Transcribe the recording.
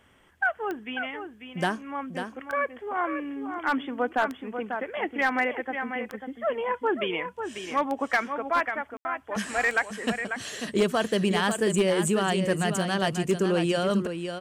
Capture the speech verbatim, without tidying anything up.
A fost bine, a fost bine. Da? M-am da? descurcat, am, am și învățat și în timpul semestrului, am mai repetat în timpul sesiunii, a fost bine. Mă bucur că am scăpat, că am scăpat, pot să mă relaxez. E foarte bine, astăzi e Ziua Internațională a Cititului.